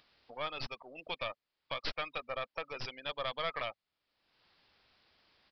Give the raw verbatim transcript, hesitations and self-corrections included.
افغان زده کوونکو ته پاکستان ته د راتګ زمینه برابره کړه.